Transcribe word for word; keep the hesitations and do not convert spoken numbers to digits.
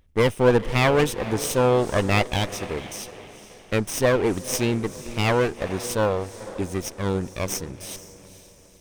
Therefore, the powers of the soul are not accidents, and so it would seem that the power of the soul is its own essence.